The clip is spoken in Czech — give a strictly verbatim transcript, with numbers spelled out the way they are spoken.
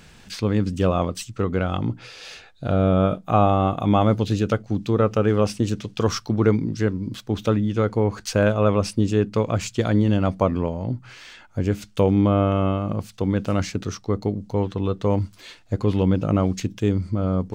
slovně vzdělávací program. A, a máme pocit, že ta kultura tady vlastně, že to trošku bude, že spousta lidí to jako chce, ale vlastně, že to až tě ani nenapadlo. A že v tom, v tom je ta naše trošku jako úkol tohleto jako zlomit a naučit ty